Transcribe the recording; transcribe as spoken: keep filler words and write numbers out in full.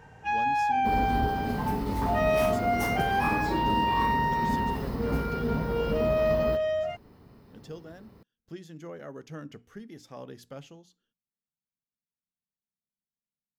One scene. Until then, please enjoy our return to previous holiday specials